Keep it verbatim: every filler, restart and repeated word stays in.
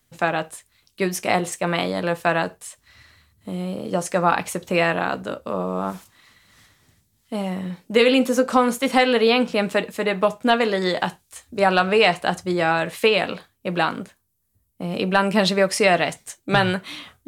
för att Gud ska älska mig eller för att eh, jag ska vara accepterad. Och, eh, det är väl inte så konstigt heller egentligen, för, för det bottnar väl i att vi alla vet att vi gör fel ibland. Eh, ibland kanske vi också gör rätt. Men,